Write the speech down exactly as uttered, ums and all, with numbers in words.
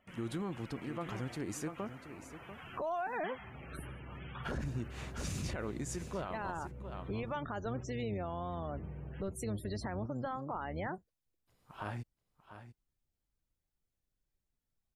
요즘은 보통 일반 가정집에 있을걸? 꼴? 아니 진짜로 있을 거야. 야, 있을 거야, 일반 가정집이면 너 지금 주제 잘못 선정한 거 아니야? 아이, 아이.